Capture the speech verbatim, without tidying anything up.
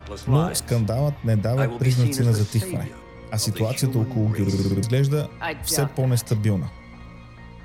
Но скандалът не дава признаци на затихване, а ситуацията около Гюргюр изглежда все по-нестабилна.